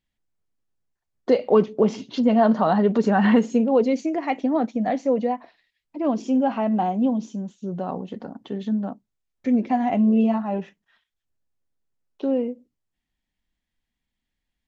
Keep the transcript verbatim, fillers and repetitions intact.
对，我我之前跟他们讨论，他就不喜欢他的新歌，我觉得新歌还挺好听的，而且我觉得他这种新歌还蛮用心思的，我觉得就是真的，就你看他 M V 啊，还有是对